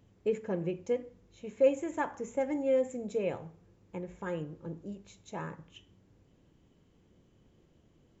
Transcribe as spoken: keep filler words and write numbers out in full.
If convicted, she faces up to seven years in jail and a fine on each charge.